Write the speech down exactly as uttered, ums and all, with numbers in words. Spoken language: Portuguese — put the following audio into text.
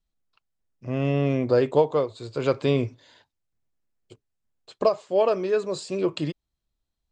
Hum, daí qual que é- você já tem pra fora mesmo assim, eu queria.